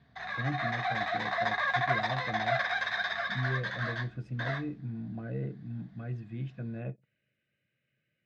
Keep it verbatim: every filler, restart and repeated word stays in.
fonte, né, cara, que é tá super alta, né, e é uma das músicas assim mais, mais, mais vista, né,